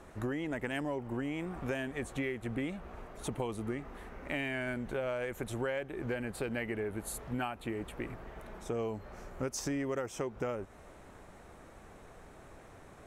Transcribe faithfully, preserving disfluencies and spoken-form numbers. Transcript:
green, like an emerald green, then it's G H B, supposedly. And uh, if it's red, then it's a negative. It's not G H B. So let's see what our soap does.